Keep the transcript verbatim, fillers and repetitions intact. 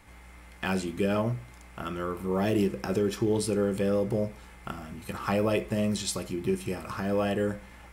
as you go. Um, there are a variety of other tools that are available. Um, you can highlight things just like you would do if you had a highlighter.